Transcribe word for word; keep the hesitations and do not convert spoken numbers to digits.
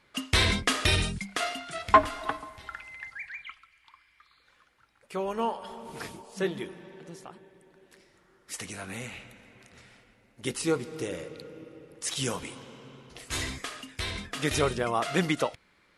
今日の川柳、どうした？素敵だね。月曜日って月曜日。月曜日ちゃんは便秘と